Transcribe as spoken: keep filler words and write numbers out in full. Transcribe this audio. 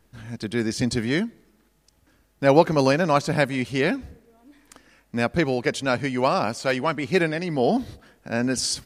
I had to do this interview. Now, welcome, Alina. Nice to have you here. Now, people will get to know who you are, so you won't be hidden anymore. And it's